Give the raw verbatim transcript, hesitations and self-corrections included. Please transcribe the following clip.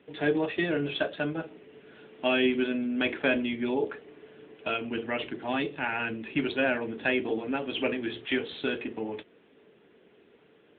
October last year, end of September. I was in Maker Faire, New York, um, with Raspberry Pi, and he was there on the table, and that was when it was just circuit board.